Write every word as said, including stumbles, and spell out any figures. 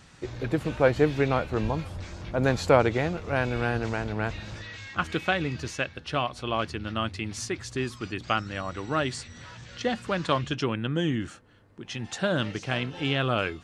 A different place every night for a month, and then start again, round and round and round and round. After failing to set the charts alight in the nineteen sixties with his band The Idle Race, Jeff went on to join The Move, which in turn became E L O.